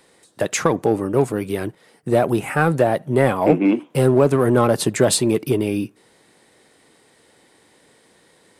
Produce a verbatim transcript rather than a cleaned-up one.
that trope over and over again, that we have that now, mm-hmm. and whether or not it's addressing it in a